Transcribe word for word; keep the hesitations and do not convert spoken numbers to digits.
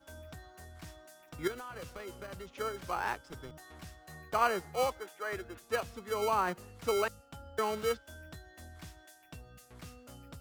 You're not at Faith Baptist Church by accident. God has orchestrated the steps of your life to land on this